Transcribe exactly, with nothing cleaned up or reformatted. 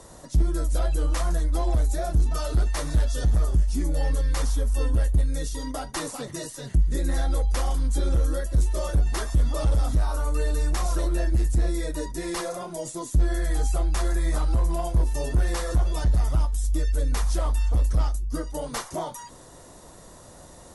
You the type to run and go and tell just by looking at your hoe. You on a mission for recognition by dissing. Didn't have no problem till the record started breaking, but uh, y'all don't really want so it. Let me tell you the deal. I'm on so serious, I'm dirty, I'm no longer for real. I'm like a hop, skip, and a jump, a clock grip on the pump.